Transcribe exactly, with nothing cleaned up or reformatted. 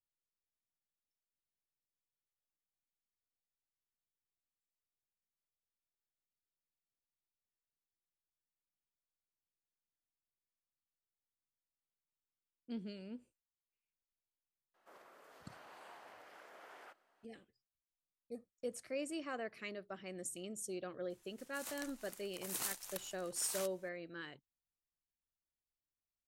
Hmm. Yeah. It, it's crazy how they're kind of behind the scenes, so you don't really think about them, but they impact the show so very much.